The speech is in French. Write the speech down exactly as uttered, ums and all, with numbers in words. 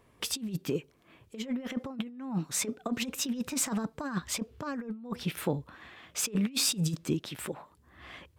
Objectivité. Et je lui ai répondu non, c'est, objectivité ça va pas, c'est pas le mot qu'il faut, c'est lucidité qu'il faut.